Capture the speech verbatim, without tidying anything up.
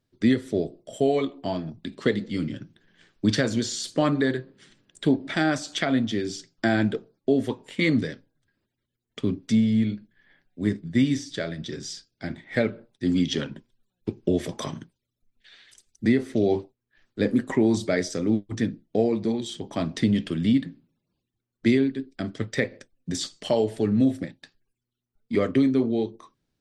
therefore call on the credit union, which has responded to past challenges and overcame them, to deal with these challenges and help the region to overcome. Therefore, let me close by saluting all those who continue to lead, build, and protect this powerful movement. You are doing the work